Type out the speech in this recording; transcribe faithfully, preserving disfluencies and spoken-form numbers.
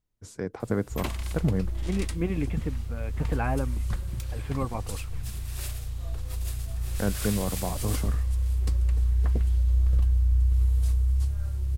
بس اتحسبت صح. المهم. مين مين اللي كسب كأس العالم ألفين وأربعتاشر؟ ألفين وأربعتاشر